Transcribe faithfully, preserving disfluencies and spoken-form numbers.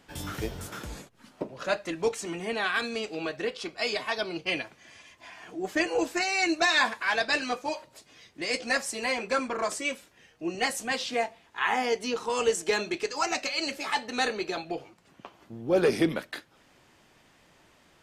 وخدت البوكس من هنا يا عمي وما دريتش باي حاجه من هنا. وفين وفين بقى على بال ما فقت لقيت نفسي نايم جنب الرصيف والناس ماشيه عادي خالص جنبي كده، ولا كأن في حد مرمي جنبهم. ولا يهمك،